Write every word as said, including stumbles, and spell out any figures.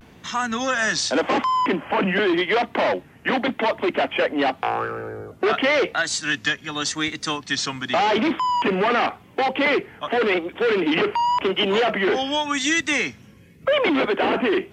I know it is. And if I f***ing fun you to your pal, you'll be plucked like a chicken, you okay? That, that's a ridiculous way to talk to somebody. Aye, you f***ing winner. Okay, uh, phone in, phone in here, you f***ing give me abuse. Well, what would you do? What do you mean, what would I do?